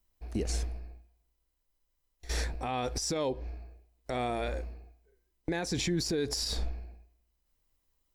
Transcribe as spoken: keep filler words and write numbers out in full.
Yes. Uh, so, uh, Massachusetts